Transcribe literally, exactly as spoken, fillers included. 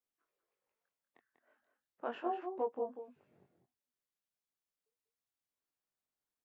Пошел в попу.